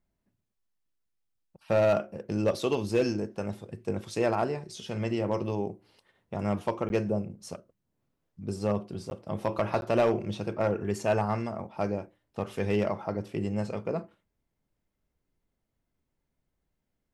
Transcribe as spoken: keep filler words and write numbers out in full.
فاللي اقصده في ظل التنف... التنافسيه العاليه، السوشيال ميديا برضو يعني انا بفكر جدا س- بالظبط بالظبط، انا بفكر حتى لو مش هتبقى رساله عامه او حاجه ترفيهيه او حاجه تفيد الناس او كده.